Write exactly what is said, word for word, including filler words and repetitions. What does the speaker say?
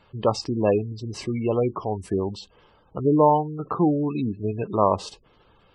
from dusty lanes and through yellow cornfields, and the long, cool evening at last,